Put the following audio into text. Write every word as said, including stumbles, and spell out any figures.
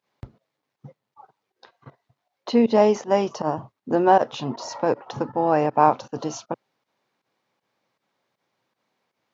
Two days later, the merchant spoke to the boy about the display.